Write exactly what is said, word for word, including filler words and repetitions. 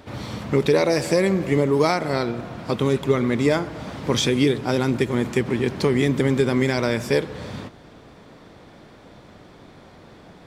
Me gustaría agradecer en primer lugar al Automóvil Club Almería por seguir adelante con este proyecto. Evidentemente también agradecer